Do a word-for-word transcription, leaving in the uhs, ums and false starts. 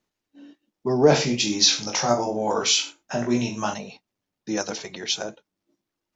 "We're refugees from the tribal wars, and we need money," the other figure said.